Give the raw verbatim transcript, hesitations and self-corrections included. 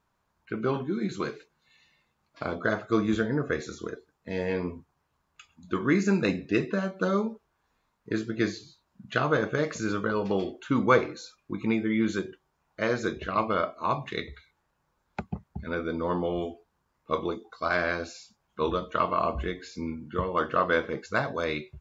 to build G U Is with, uh, graphical user interfaces with. And the reason they did that, though, is because JavaFX is available two ways. We can either use it as a Java object, kind of the normal public class, build up Java objects and draw our JavaFX that way,